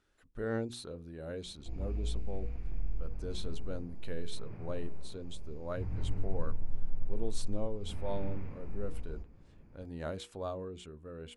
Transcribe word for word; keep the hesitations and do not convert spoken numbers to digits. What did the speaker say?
Appearance of the ice is noticeable, but this has been the case of late since the light is poor. Little snow has fallen or drifted, and the ice flowers are very